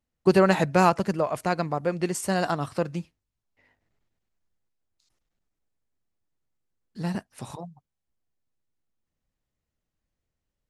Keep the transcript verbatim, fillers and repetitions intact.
كتر ما انا احبها، اعتقد لو وقفتها جنب عربيه موديل السنه، لا انا هختار دي. لا لا، فخامه.